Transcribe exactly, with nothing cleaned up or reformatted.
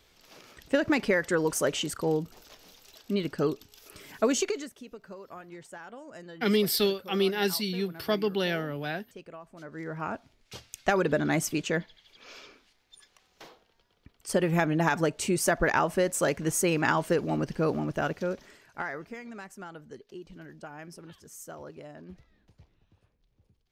I feel like my character looks like she's cold. You need a coat. I wish you could just keep a coat on your saddle and then just I mean, like, so I mean, as you, you probably are aware, take it off whenever you're hot. That would have been a nice feature. Instead of having to have like two separate outfits, like the same outfit, one with a coat, one without a coat. All right, we're carrying the max amount of the eighteen hundred dimes, so I'm gonna have to sell again.